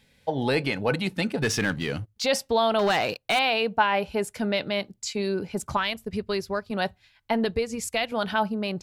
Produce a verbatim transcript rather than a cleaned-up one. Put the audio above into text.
Ligon, what did you think of this interview? Just blown away. A, by his commitment to his clients, the people he's working with, and the busy schedule and how he maintains